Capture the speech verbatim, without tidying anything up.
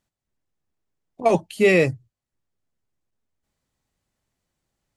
Qual que é?